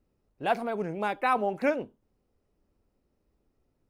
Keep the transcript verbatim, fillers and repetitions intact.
แล้วทำไมคุณถึงมาเก้าโมงครึ่ง